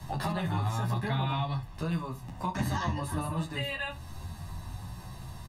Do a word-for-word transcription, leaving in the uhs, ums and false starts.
Eu tô nervoso. Você só tem um nome? Tô nervoso. Qual que é seu nome, moço? Pelo amor de Deus.